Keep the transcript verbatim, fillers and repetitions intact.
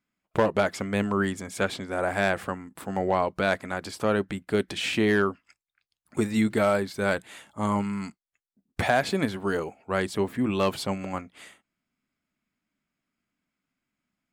brought back some memories and sessions that I had from, from a while back. And I just thought it'd be good to share with you guys that um, passion is real, right? So if you love someone,